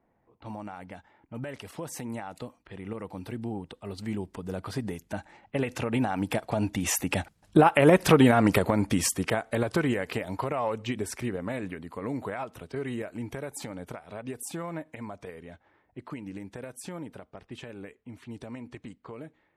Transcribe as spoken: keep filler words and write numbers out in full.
Tomonaga, Nobel che fu assegnato per il loro contributo allo sviluppo della cosiddetta elettrodinamica quantistica. La elettrodinamica quantistica è la teoria che ancora oggi descrive meglio di qualunque altra teoria l'interazione tra radiazione e materia, e quindi le interazioni tra particelle infinitamente piccole